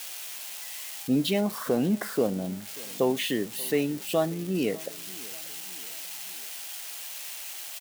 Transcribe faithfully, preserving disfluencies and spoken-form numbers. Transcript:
民间很可能都是非专业的。